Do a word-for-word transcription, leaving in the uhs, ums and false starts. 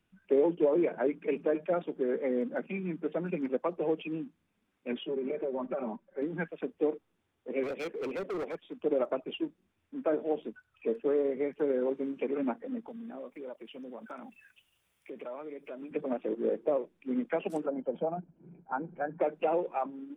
peor todavía, ahí está el caso que eh, aquí, especialmente en el reparto de Ho Chi Minh, en sur y este de Guantánamo, hay un jefe sector, el, el, el jefe del jefe sector de la parte sur, un tal José, que fue jefe de orden interior en, la, en el combinado aquí de la prisión de Guantánamo, que trabaja directamente con la seguridad del Estado. Y en el caso contra mi persona, han, han captado a,